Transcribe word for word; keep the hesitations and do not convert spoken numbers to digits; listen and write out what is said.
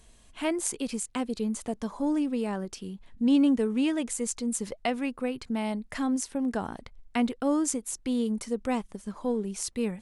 Hence it is evident that the holy reality, meaning the real existence of every great man, comes from God, and owes its being to the breath of the Holy Spirit.